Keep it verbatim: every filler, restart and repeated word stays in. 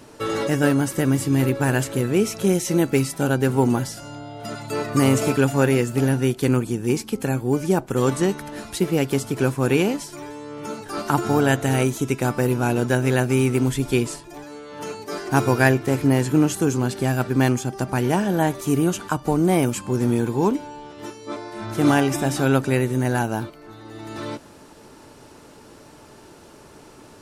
Εδώ είμαστε μεσημέρι Παρασκευής και συνεπείς το ραντεβού μας. Νέες κυκλοφορίες, δηλαδή καινούργιοι δίσκοι, τραγούδια, project, ψηφιακές κυκλοφορίες. Από όλα τα ηχητικά περιβάλλοντα, δηλαδή είδη μουσικής. Από καλλιτέχνες γνωστούς μας και αγαπημένους από τα παλιά, αλλά κυρίως από νέους που δημιουργούν, και μάλιστα σε ολόκληρη την Ελλάδα.